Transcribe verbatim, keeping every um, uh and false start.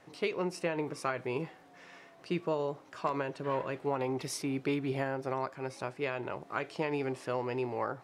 Caitlin's standing beside me. People comment about like wanting to see baby hands and all that kind of stuff. Yeah, no, I can't even film anymore